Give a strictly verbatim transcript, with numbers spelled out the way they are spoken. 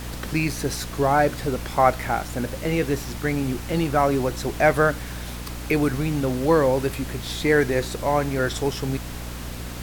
please subscribe to the podcast. And if any of this is bringing you any value whatsoever, it would mean the world if you could share this on your social media